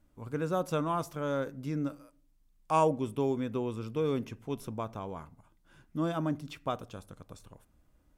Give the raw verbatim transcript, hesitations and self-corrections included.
Organizația noastră din august două mii douăzeci și doi a început să bată alarma. Noi am anticipat această catastrofă.